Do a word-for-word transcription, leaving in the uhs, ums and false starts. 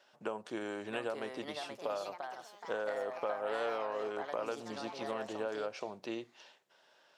Donc, euh, je n'ai jamais été déçu par, euh, par, leur, euh, par leur musique qu'ils ont déjà eu à chanter.